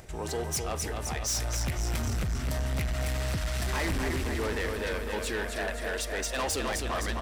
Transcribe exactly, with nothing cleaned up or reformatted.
results of your advice. I really enjoy the, the culture at Aerospace, and also my department.